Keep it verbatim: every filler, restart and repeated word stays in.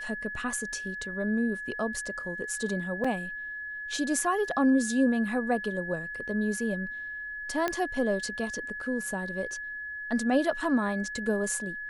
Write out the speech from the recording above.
her capacity to remove the obstacle that stood in her way, she decided on resuming her regular work at the museum, turned her pillow to get at the cool side of it, and made up her mind to go asleep.